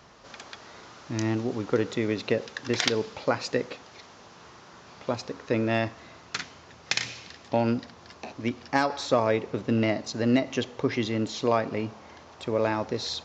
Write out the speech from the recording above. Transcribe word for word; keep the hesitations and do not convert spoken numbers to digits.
And what we've got to do is get this little plastic plastic thing there on the outside of the net, so the net just pushes in slightly to allow this